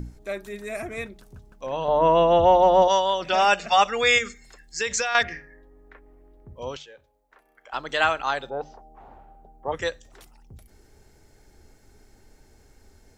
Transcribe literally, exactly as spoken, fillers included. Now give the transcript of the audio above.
I'm in. Oh, dodge, bob and weave, zigzag. Oh shit. I'm gonna get out and eye to this. Broke it.